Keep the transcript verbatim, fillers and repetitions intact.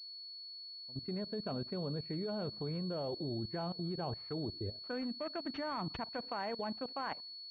我们今天分享的经文呢是约翰福音的五章一到十五节。So in the book of John, chapter five, one to five.